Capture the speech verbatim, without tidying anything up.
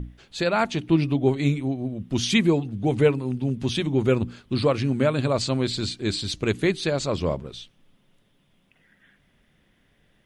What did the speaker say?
será a atitude do o possível governo, de um possível governo do Jorginho Mello em relação a esses, esses prefeitos e a essas obras?